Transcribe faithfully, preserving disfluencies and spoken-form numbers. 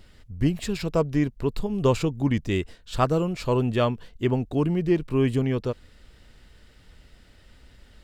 বিংশ শতাব্দীর প্রথম দশকগুলিতে সাধারণ সরঞ্জাম এবং কর্মীদের প্রয়োজনীয়তা